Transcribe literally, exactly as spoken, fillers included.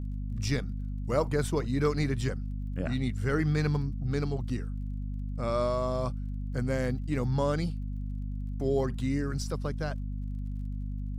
Gym. Well, guess what? You don't need a gym. Yeah. You need very minimum minimal gear. Uh, and then, you know, money for gear and stuff like that.